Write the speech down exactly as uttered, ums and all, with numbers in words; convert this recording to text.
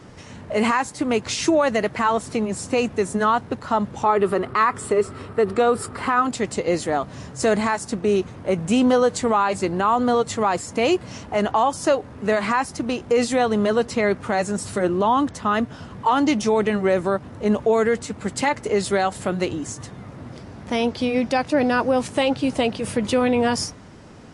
It has to make sure that a Palestinian state does not become part of an axis that goes counter to Israel. So it has to be a demilitarized and non-militarized state. And also there has to be Israeli military presence for a long time on the Jordan River in order to protect Israel from the east. Thank you. Doctor Anat Wilf, thank you. Thank you for joining us.